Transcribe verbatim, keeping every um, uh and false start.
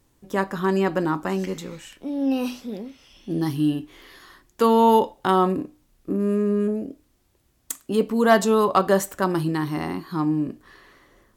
क्या कहानियाँ बना पाएंगे जोश? नहीं नहीं तो आम, ये पूरा जो अगस्त का महीना है हम